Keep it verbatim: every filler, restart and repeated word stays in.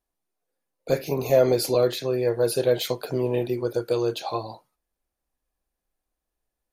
Beckingham is largely a residential community with a village hall.